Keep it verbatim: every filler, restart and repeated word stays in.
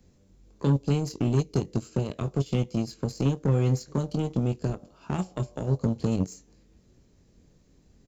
Complaints related to fair opportunities for Singaporeans continue to make up half of all complaints.